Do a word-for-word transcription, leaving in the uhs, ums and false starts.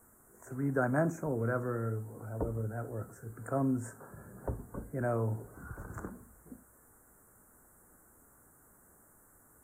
three-dimensional, whatever, however that works. It becomes, you know,